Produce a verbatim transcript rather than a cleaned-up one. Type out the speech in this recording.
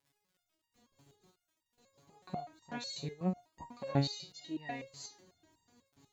Как красиво покрасить яйца.